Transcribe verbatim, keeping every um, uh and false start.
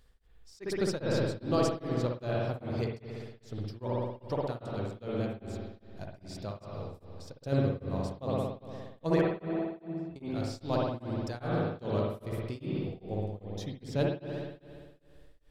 six percent is nice things up there, having hit some drop, drop down to those low levels at the start of September last month. On the in a slight movement down, one dollar fifteen or one point two percent.